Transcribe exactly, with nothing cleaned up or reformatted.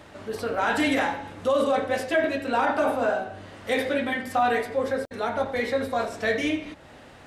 Mister Rajaya, those who are tested with lot of uh, experiments or exposures, lot of patients for study,